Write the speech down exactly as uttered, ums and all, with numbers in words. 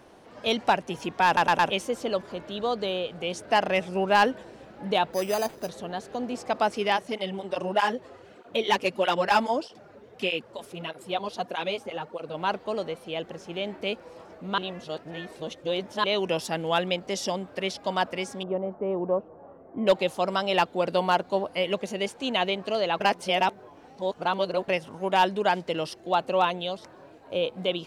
el participar. Ese es el objetivo de, de esta red rural de apoyo a las personas con discapacidad en el mundo rural, en la que colaboramos, que cofinanciamos a través del acuerdo marco, lo decía el presidente, euros anualmente, son tres coma tres millones de euros lo que forman el acuerdo marco, eh, lo que se destina dentro de la programa de red rural durante los cuatro años eh, de vigencia.